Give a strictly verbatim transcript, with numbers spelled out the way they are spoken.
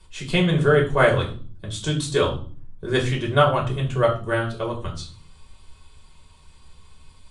She came in very quietly, and stood still, as if she did not want to interrupt Graham's eloquence.